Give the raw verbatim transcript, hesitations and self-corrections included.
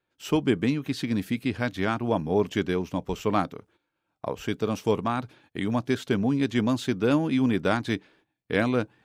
soube bem o que significa irradiar o amor de Deus no apostolado. Ao se transformar em uma testemunha de mansidão e unidade, ela